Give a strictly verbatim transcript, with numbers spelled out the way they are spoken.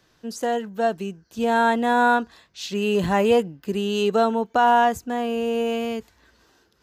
सर्वविद्यानां श्रीहयग्रीवमुपास्महे।